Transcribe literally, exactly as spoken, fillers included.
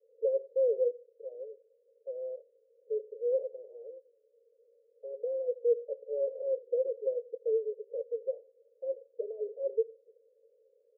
So I try to waste time, uh, first of all, on my hands, and then I put a pair of better gloves over the top of that. And then I, I looked